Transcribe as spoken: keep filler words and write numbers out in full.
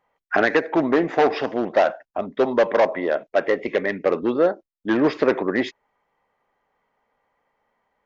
En aquest convent fou sepultat, amb tomba pròpia patèticament perduda, l'il·lustre cronista